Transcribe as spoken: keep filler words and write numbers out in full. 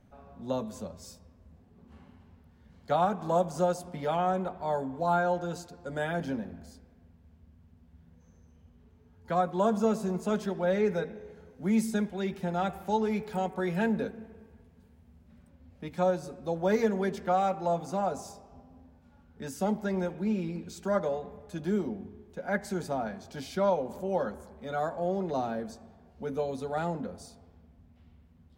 loves us. God loves us beyond our wildest imaginings. God loves us in such a way that we simply cannot fully comprehend it, because the way in which God loves us is something that we struggle to do, to exercise, to show forth in our own lives with those around us.